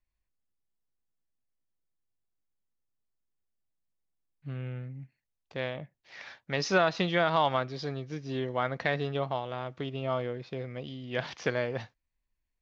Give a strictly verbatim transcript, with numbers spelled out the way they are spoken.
嗯，对，没事啊，兴趣爱好嘛，就是你自己玩的开心就好啦，不一定要有一些什么意义啊之类的。